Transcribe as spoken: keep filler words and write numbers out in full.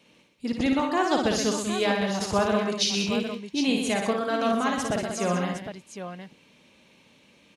Il primo caso per Sofia nella squadra omicidi inizia con una normale sparizione.